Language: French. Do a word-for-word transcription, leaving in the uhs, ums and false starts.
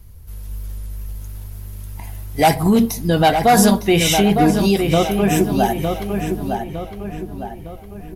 La goutte ne m'a pas empêché de lire notre journal.